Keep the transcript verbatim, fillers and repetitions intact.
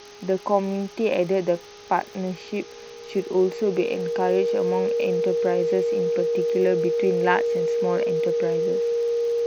The committee added the partnership should also be encouraged among enterprises in particular between large and small enterprises